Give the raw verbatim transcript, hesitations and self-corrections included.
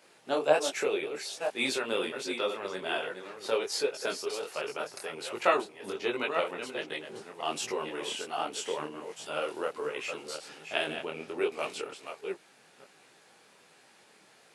No, that's trillioners. These are millioners. It doesn't really matter. So it's senseless to fight about the things which are legitimate government spending on storm on storm uh, reparations, and when the real problems are